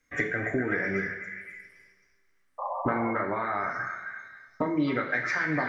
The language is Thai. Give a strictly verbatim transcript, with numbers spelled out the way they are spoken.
เจ็บทั้งคู่เลยอันนี้มันแบบว่าก็มีแบบแอคชั่นบาง